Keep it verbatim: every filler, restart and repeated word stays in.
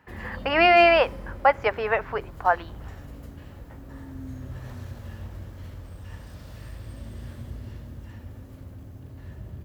Wait, wait, wait, wait. What's your favourite food in poly?